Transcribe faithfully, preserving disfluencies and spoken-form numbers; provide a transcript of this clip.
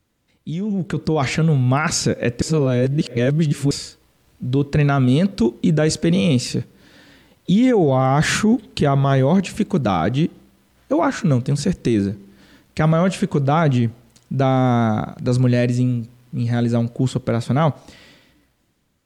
E o que eu tô achando massa é ter essa L E D de força do treinamento e da experiência. E eu acho que a maior dificuldade, eu acho não, tenho certeza, que a maior dificuldade da, das mulheres em, em realizar um curso operacional